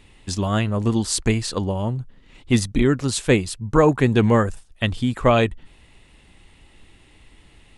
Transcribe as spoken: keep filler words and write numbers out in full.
is lying a little space along, his beardless face broke into mirth, and he cried,